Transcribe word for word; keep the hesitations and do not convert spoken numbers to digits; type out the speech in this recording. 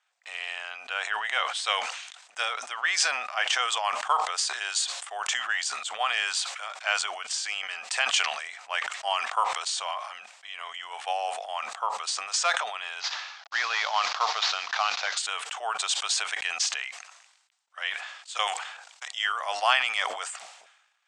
And uh, here we go. So the, the reason I chose On Purpose is for two reasons. One is, uh, as it would seem, intentionally, like on purpose. So, I'm, you know, you evolve on purpose. And the second one is really on purpose in context of towards a specific end state, right? So you're aligning it with